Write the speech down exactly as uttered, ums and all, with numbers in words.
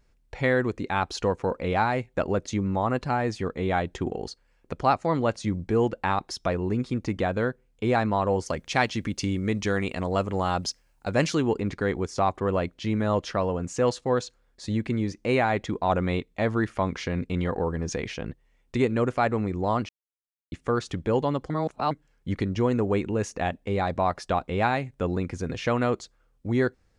paired with the App Store for A I that lets you monetize your A I tools. The platform lets you build apps by linking together A I models like ChatGPT, Midjourney, and Eleven Labs. Eventually will integrate with software like Gmail, Trello, and Salesforce, so you can use A I to automate every function in your organization. To get notified when we launch, be first to build on the platform, you can join the waitlist at A I box dot A I. The link is in the show notes. We are